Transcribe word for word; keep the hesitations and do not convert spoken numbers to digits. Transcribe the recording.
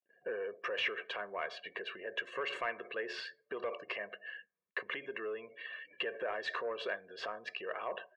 uh, pressure time-wise, because we had to first find the place, build up the camp, complete the drilling, get the ice cores and the science gear out,